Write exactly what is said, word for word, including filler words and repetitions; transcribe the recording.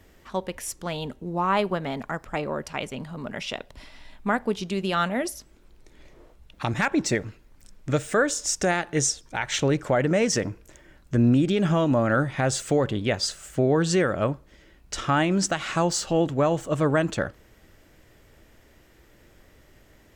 help explain why women are prioritizing homeownership. Mark, would you do the honors? I'm happy to. The first stat is actually quite amazing. The median homeowner has forty, yes, four zero, times the household wealth of a renter.